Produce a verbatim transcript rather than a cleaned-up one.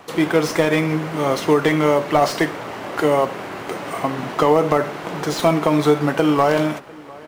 Speakers carrying uh, sporting a plastic uh, um, cover, but this one comes with metal alloy.